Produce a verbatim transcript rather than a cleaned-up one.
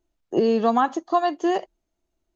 e, romantik komedi